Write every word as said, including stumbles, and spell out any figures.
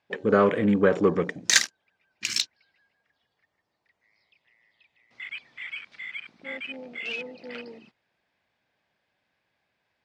without any wet lubricant.